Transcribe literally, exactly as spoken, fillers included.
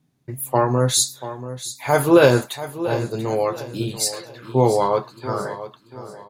Farmers have lived on the north east throughout time.